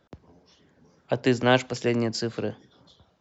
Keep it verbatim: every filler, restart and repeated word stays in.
а ты знаешь последние цифры